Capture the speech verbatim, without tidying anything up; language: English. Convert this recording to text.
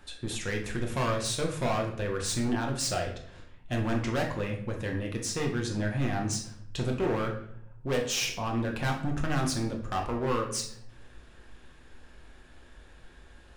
who strayed through the forest so far that they were soon out of sight, and went directly, with their naked sabers in their hands, to the door, which, on their captain pronouncing the proper words,